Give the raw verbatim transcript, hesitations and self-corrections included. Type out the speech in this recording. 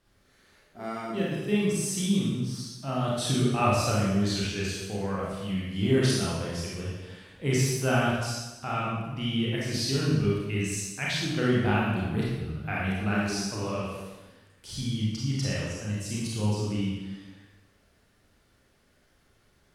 Um, Yeah, the thing seems uh, to us, having researched this for a few years now, basically, is that um, the Exorcism book is actually very badly written and it lacks a lot of key details, and it seems to also be